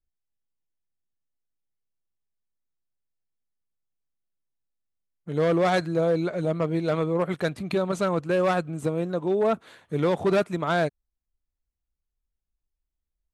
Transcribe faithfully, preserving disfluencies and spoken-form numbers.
اللي هو الواحد ل- ل- لما بي... لما بيروح الكانتين كده مثلا وتلاقي واحد من زمايلنا جوه، اللي هو خد هات لي معاك.